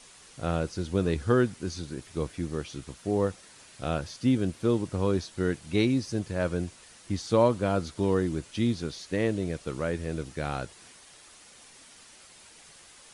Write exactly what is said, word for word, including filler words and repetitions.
Uh, it says, when they heard, this is if you go a few verses before, uh, Stephen, filled with the Holy Spirit, gazed into heaven. He saw God's glory with Jesus standing at the right hand of God.